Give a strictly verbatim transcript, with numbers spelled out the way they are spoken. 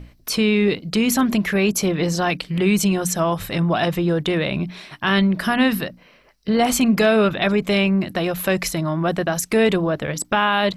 to do something creative is like losing yourself in whatever you're doing and kind of letting go of everything that you're focusing on, whether that's good or whether it's bad.